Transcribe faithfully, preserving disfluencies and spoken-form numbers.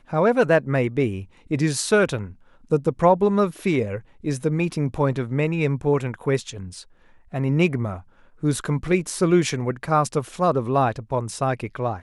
However that may be, it is certain that the problem of fear is the meeting point of many important questions, an enigma whose complete solution would cast a flood of light upon psychic life.